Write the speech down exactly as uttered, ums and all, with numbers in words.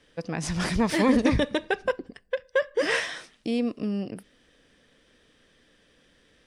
Вот моя собака на фоне. И